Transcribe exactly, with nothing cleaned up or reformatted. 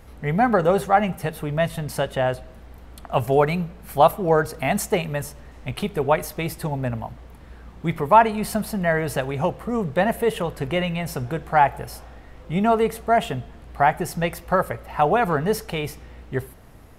Remember those writing tips we mentioned, such as avoiding fluff words and statements and keep the white space to a minimum. We provided you some scenarios that we hope proved beneficial to getting in some good practice. You know the expression, practice makes perfect. However, in this case, your